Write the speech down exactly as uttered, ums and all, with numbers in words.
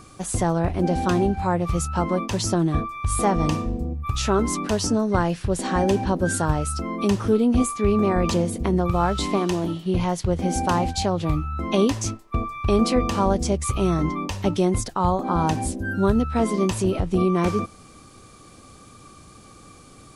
bestseller and defining part of his public persona. seven. Trump's personal life was highly publicized, including his three marriages and the large family he has with his five children. eight. Entered politics and, against all odds, won the presidency of the United States.